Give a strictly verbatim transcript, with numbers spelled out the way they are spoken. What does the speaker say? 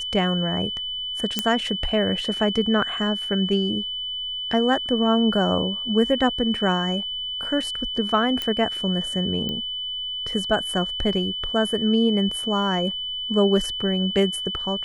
downright, such as I should perish if I did not have from thee. I let the wrong go, withered up and dry, cursed with divine forgetfulness in me. 'Tis but self-pity, pleasant, mean, and sly, low whispering bids the paltry